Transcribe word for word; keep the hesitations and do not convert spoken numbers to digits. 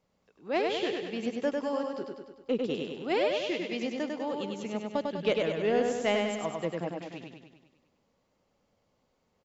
Where should visitor go to? Okay, where should visitor go in Singapore to get a real sense of the country?